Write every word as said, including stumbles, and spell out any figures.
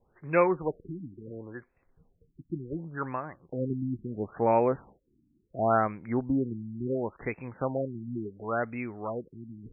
knows what to do. You can read your mind. Animations are flawless. Um, you'll be in the middle of kicking someone, and he will grab you right out of the